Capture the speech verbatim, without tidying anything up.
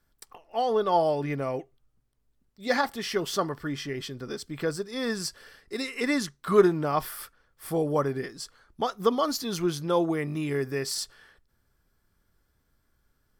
all in all, you know, you have to show some appreciation to this because it is it it is good enough for what it is. The Munsters was nowhere near this